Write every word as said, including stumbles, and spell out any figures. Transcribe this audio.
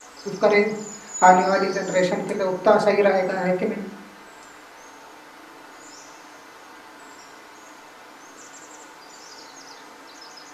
कुछ करें आने वाली जनरेशन के लिए उतना सही रहेगा, है कि नहीं।